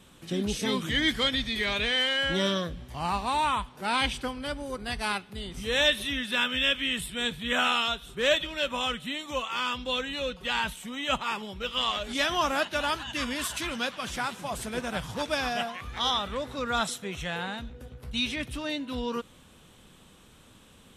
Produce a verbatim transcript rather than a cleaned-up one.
شوخی میکنی دیگره؟ نه آقا گشتم نبود نگرد نیست. یه زیرزمین بیست متری هست بدون پارکینگ و انباری و دستشویی و حموم بخوای. یه مورد دارم دویست کیلومتر با شهر فاصله داره. خوبه؟ آه روکو راست بشم دیگه تو این دور